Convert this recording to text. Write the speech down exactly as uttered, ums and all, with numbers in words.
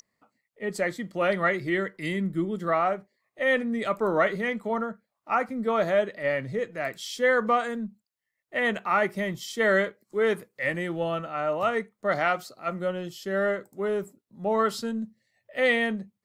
It's actually playing right here in Google Drive. And in the upper right hand corner, I can go ahead and hit that share button. And I can share it with anyone I like. Perhaps I'm going to share it with Morrison. And